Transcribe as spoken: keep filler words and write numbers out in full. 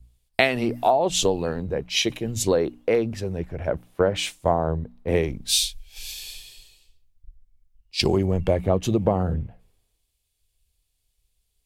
And he also learned that chickens lay eggs and they could have fresh farm eggs. Joey went back out to the barn.